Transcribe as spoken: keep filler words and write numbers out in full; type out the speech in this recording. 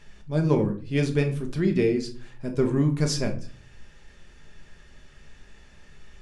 My lord, he has been for three days at the Rue Cassette.